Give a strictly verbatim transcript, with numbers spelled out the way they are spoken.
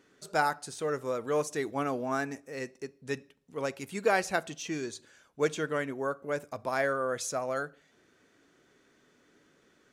Back to sort of a real estate one oh one. It, it, the, like if you guys have to choose what you're going to work with, a buyer or a seller,